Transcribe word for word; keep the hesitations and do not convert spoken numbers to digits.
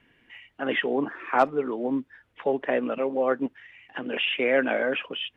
and his own have their own full-time litter warden, and they're sharing hours, which